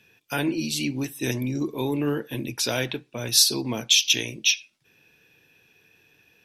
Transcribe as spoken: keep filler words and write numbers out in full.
uneasy with their new owner and excited by so much change.